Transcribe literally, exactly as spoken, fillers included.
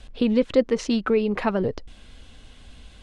He lifted the sea-green coverlet.